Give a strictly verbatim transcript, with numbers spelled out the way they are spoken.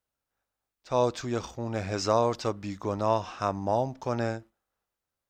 تا توی خون هزار تا بیگناه حمام کنه